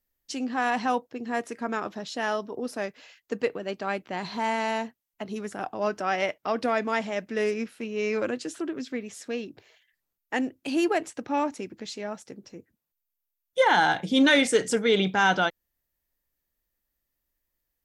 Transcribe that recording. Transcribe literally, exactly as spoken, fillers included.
her, helping her to come out of her shell, but also the bit where they dyed their hair and he was like, oh, I'll dye it, I'll dye my hair blue for you. And I just thought it was really sweet. And he went to the party because she asked him to. Yeah, he knows it's a really bad idea.